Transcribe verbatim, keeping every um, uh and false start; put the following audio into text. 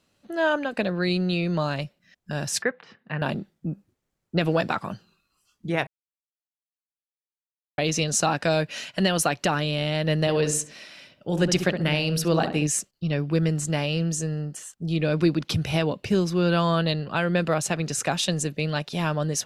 no, I'm not going to renew my uh, script. And I n- never went back on. Yeah. Crazy and Psycho. And there was like Diane, and there, there was, was all the, the different, different names were like, like these, you know, women's names. And, you know, we would compare what pills we were on. And I remember us having discussions of being like, yeah, I'm on this